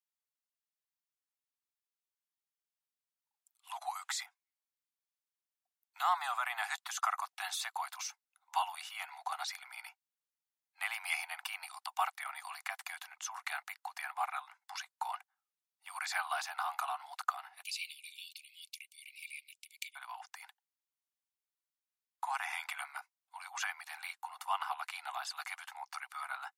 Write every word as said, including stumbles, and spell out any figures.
Luku yksi. Naamiovärinen hyttyskarkotteen sekoitus valui hien mukana silmiini. Nelimiehinen kiinniottopartioni oli kätkeytynyt surkean pikkutien varrella pusikkoon, juuri sellaiseen hankalaan mutkaan, että siinä oli joutunut moottoripyörän hiljennettävä kävelyvauhtiin. Kohdehenkilömme oli useimmiten liikkunut vanhalla kiinalaisella kevytmoottoripyörällä,